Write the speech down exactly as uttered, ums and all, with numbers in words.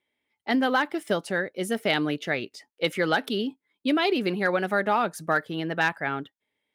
And the lack of filter is a family trait. If you're lucky, you might even hear one of our dogs barking in the background.